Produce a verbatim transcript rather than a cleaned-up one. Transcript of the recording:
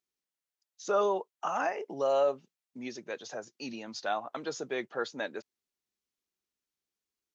So I love music that just has E D M style. I'm just a big person that just